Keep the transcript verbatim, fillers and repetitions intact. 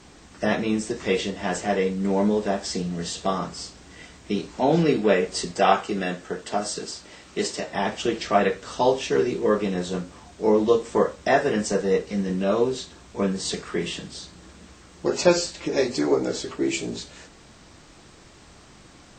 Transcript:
That means the patient has had a normal vaccine response. The only way to document pertussis is to actually try to culture the organism or look for evidence of it in the nose or in the secretions. What tests can they do in the secretions